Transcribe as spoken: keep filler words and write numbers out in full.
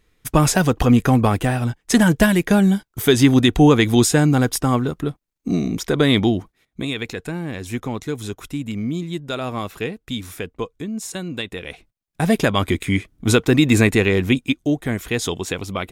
Vous pensez à votre premier compte bancaire, là. Tu sais, dans le temps à l'école, là, vous faisiez vos dépôts avec vos scènes dans la petite enveloppe, là. Hum, c'était bien beau. Mais avec le temps, ce vieux compte-là vous a coûté des milliers de dollars en frais, puis vous ne faites pas une scène d'intérêt. Avec la Banque Q, vous obtenez des intérêts élevés et aucun frais sur vos services bancaires.